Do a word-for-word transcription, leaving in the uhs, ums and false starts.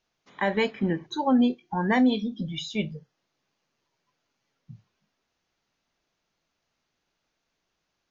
avec une tournée en Amérique du Sud.